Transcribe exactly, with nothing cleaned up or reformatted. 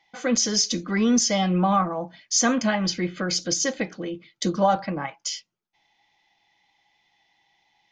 References to greensand marl sometimes refer specifically to glauconite.